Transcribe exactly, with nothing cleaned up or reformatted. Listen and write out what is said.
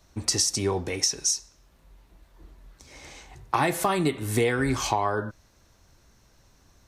to steal bases. I find it very hard